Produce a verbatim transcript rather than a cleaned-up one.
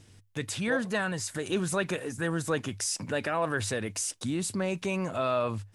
The tears down his face. It was like a, there was like ex, like Oliver said, excuse making of